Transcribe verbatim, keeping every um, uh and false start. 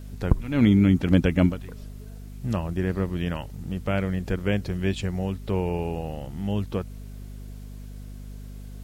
Non è un, un intervento a gamba tesa? No, direi proprio di no. Mi pare un intervento invece molto molto